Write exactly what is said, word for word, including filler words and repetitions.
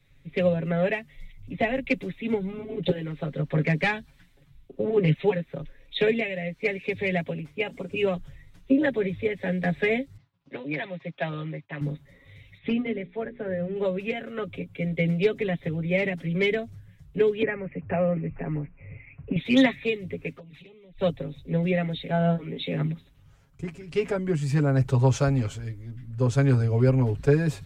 vicegobernadora, y saber que pusimos mucho de nosotros, porque acá hubo un esfuerzo. Yo hoy le agradecí al jefe de la policía, porque digo, sin la policía de Santa Fe no hubiéramos estado donde estamos. Sin el esfuerzo de un gobierno que, que entendió que la seguridad era primero, no hubiéramos estado donde estamos. Y sin la gente que confió en nosotros, no hubiéramos llegado a donde llegamos. ¿Qué, qué, qué cambios hicieron estos dos años, eh, dos años de gobierno de ustedes?